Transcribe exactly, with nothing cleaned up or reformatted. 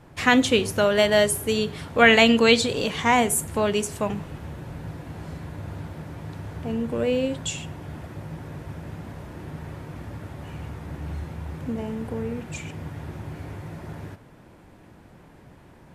country. So let us see what language it has for this phone. Language. Language.